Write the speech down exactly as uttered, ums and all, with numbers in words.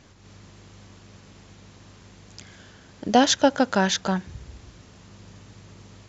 дашка какашка